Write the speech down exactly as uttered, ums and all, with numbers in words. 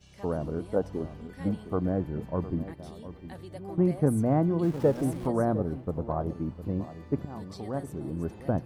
parameters such as beats per measure or beat count. We need to manually set these parameters for the body beat sync to count correctly in respect